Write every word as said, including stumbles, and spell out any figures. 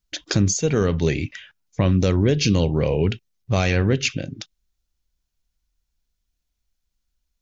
considerably from the original road via Richmond.